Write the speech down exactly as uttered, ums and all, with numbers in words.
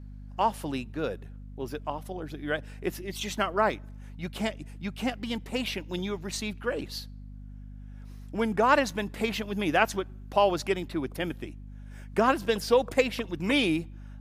awfully good. Well, is it awful or is it right? It's, it's just not right. You can't, you can't be impatient when you have received grace. When God has been patient with me, that's what Paul was getting to with Timothy. God has been so patient with me,